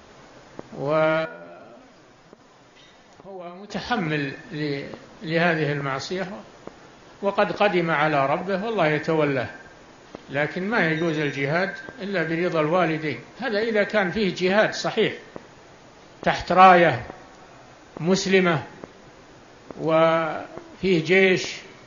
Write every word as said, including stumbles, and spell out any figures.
وهو متحمل لهذه المعصية وقد قدم على ربه والله يتولاه، لكن ما يجوز الجهاد إلا برضا الوالدين. هذا إذا كان فيه جهاد صحيح تحت راية مسلمة وفيه جيش